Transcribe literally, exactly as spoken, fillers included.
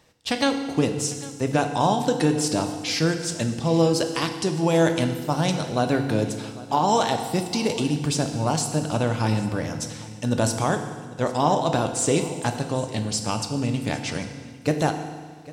Check out Quince. They've got all the good stuff, shirts and polos, activewear, and fine leather goods, all at fifty to eighty percent less than other high-end brands. And the best part? They're all about safe, ethical, and responsible manufacturing. Get that